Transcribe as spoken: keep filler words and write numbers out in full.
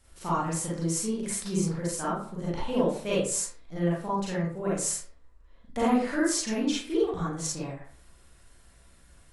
"Father," said Lucy, excusing herself with a pale face and in a faltering voice, "that I heard strange feet upon the stair."